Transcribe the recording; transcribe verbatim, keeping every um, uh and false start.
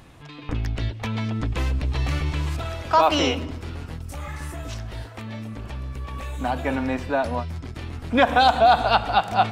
Coffee. Coffee. Not gonna miss that one.